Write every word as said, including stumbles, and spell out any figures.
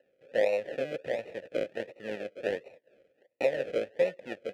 So, in the process of listening to reports, I want to say thank you for